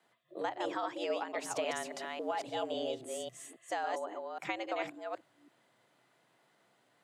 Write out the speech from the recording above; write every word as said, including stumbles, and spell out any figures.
let me help you understand what he needs. So kind of going